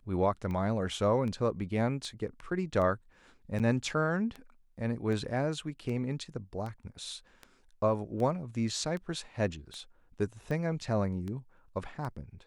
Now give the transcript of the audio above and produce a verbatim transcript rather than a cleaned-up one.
We walked a mile or so until it began to get pretty dark, and then turned, and it was as we came into the blackness of one of these cypress hedges that the thing I'm telling you of happened.